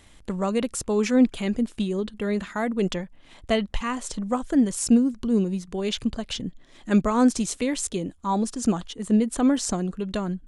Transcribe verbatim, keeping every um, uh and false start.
The rugged exposure in camp and field during the hard winter that had passed had roughened the smooth bloom of his boyish complexion, and bronzed his fair skin almost as much as a midsummer's sun could have done.